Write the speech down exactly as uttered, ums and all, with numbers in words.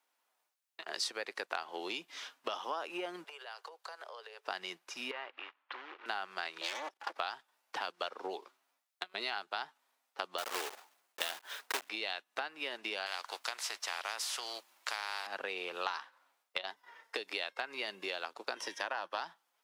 Nah, supaya diketahui bahwa yang dilakukan oleh panitia itu namanya apa? Tabarru. Namanya apa? Tabarru. Ya, kegiatan yang dia lakukan secara sukarela. Ya, kegiatan yang dia lakukan secara apa?